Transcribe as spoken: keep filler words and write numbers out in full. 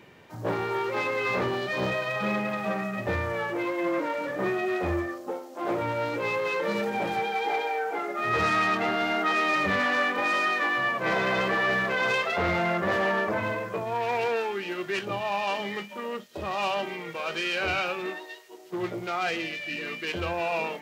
Somebody else, tonight you belong